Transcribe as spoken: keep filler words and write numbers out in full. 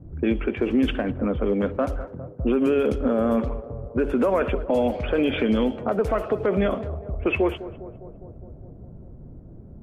czyli przecież mieszkańcy naszego miasta, żeby e, decydować o przeniesieniu, a de facto pewnie w przyszłości